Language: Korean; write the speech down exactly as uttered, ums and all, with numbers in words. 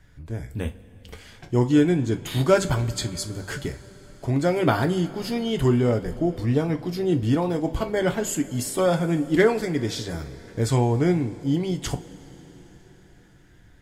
네. 네. 여기에는 이제 두 가지 방비책이 있습니다. 크게. 공장을 많이 꾸준히 돌려야 되고 물량을 꾸준히 밀어내고 판매를 할 수 있어야 하는 일회용 생리대 시장에서는 이미 접